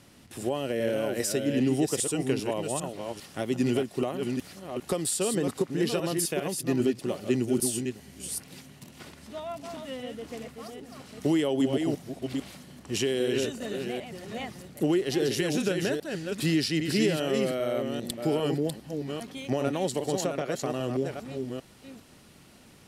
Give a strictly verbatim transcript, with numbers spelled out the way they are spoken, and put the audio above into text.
pouvoir euh, essayer les nouveaux costumes que je vais avoir avec des nouvelles couleurs. Comme ça, mais une coupe légèrement différente et des nouvelles couleurs, des nouveaux tissus. Tu dois avoir beaucoup de, de téléphones? Oui, oh oui, beaucoup. Je, je, oui, je, je viens juste de le mettre, puis j'ai pris euh, pour un mois. Mon annonce va continuer à apparaître pendant un mois.